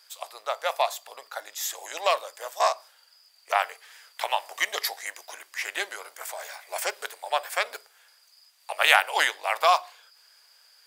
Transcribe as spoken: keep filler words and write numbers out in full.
adında Vefa Spor'un kalecisi. O yıllarda Vefa yani tamam bugün de çok iyi bir kulüp, bir şey demiyorum Vefa'ya. Laf etmedim aman efendim. Ama yani o yıllarda